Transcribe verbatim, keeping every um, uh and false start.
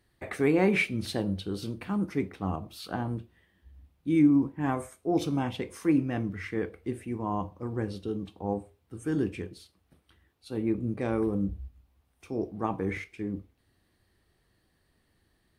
recreation centres and country clubs, and you have automatic free membership if you are a resident of the villages. So you can go and talk rubbish to